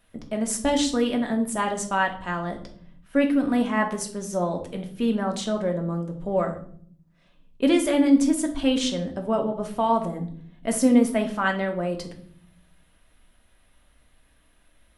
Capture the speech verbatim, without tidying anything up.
and especially an unsatisfied palate, frequently have this result in female children among the poor. It is an anticipation of what will befall them as soon as they find their way to the